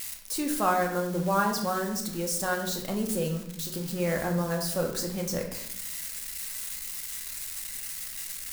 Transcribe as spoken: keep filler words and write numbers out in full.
too far among the wise ones to be astonished at anything she can hear among us folks in Hintock.